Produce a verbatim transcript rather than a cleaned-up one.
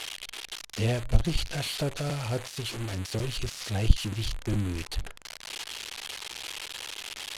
Der Berichterstatter hat sich um ein solches Gleichgewicht bemüht.